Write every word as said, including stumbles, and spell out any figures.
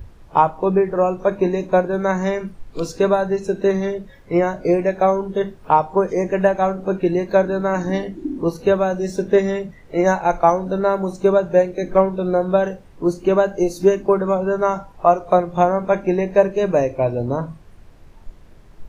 आपको विड्रॉल पर क्लिक कर देना है। उसके बाद देख सकते हैं यहाँ एड अकाउंट, आपको एक अकाउंट पर क्लिक कर देना है। उसके बाद देख सकते हैं यहाँ अकाउंट नाम, उसके बाद बैंक अकाउंट नंबर, उसके बाद एस बी आई कोड भर देना और कन्फर्म पर क्लिक करके बैक आ जाना।